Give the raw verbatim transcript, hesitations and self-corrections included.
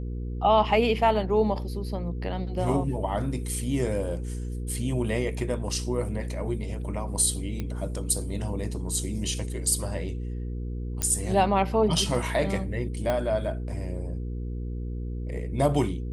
اه حقيقي فعلا، روما خصوصا والكلام ده اه. روما، وعندك في في ولايه كده مشهوره هناك قوي ان هي كلها مصريين، حتى مسمينها ولايه المصريين، مش فاكر اسمها ايه، بس هي لا معرفوش دي. اشهر حاجه اه. هناك. لا لا لا، آه آه نابولي.